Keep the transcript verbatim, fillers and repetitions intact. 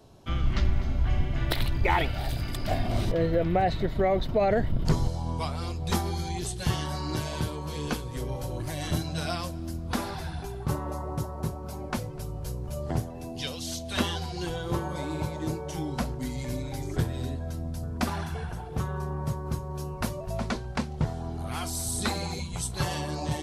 Got him. There's a master frog spotter. Why do you stand there with your hand out? Just stand there waiting to be fed. I see you standing.